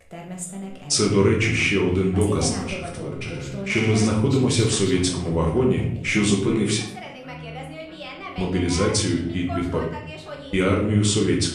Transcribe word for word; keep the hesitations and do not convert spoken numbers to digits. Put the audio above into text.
Це, до речі, ще один доказ наших тверджень, що ми знаходимося в совєтському вагоні, що зупинився. Мобілізацію і підпал і армію совєтську.